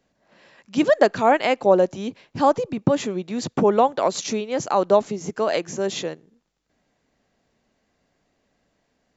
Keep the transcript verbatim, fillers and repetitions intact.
Given the current air quality, healthy people should reduce prolonged or strenuous outdoor physical exertion